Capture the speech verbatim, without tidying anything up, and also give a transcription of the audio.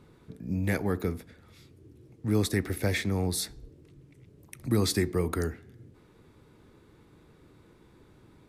network of real estate professionals, real estate broker,